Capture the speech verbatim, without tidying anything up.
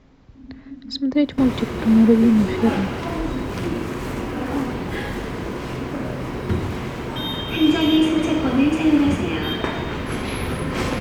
смотреть мультик про муравьиную ферму